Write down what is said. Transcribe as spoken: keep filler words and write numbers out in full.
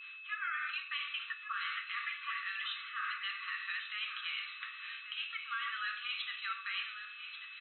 Here are a few basic supplies every pet owner should have in their pet first aid kit. Keep in mind the location of your base location.